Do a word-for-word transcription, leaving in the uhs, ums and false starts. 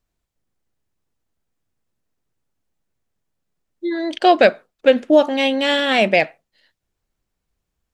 อืมก็แบบเป็นพวกง่ายๆแบบ